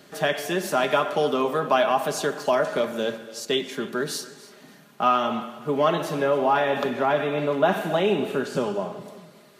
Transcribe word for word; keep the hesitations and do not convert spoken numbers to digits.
Texas, I got pulled over by Officer Clark of the state troopers, um, who wanted to know why I'd been driving in the left lane for so long.